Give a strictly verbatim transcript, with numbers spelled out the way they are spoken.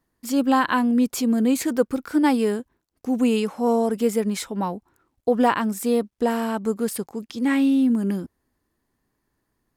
जेब्ला आं मिथिमोनै सोदोबफोर खोनायो, गुबैयै हर गेजेरनि समाव, अब्ला आं जेब्लाबो गोसोखौ गिनाय मोनो।